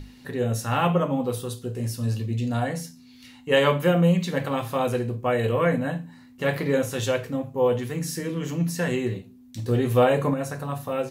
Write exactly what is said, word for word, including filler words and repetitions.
Criança, abra a mão das suas pretensões libidinais. E aí, obviamente, vem aquela fase ali do pai herói, né? Que a criança, já que não pode vencê-lo, junte-se a ele. Então ele vai e começa aquela fase